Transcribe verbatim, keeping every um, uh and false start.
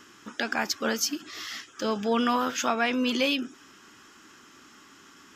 একটা কাজ করেছি। তো বোনও সবাই মিলেই